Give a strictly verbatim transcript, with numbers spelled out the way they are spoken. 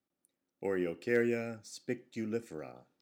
Oriocarya spictulifera.